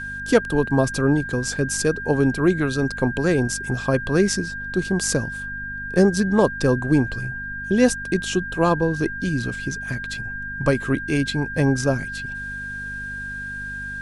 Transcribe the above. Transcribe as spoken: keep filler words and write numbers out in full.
kept what Master Nichols had said of intriguers and complaints in high places to himself, and did not tell Gwynplaine, lest it should trouble the ease of his acting by creating anxiety.